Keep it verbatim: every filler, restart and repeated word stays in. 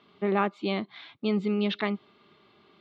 relacje między mieszkańcami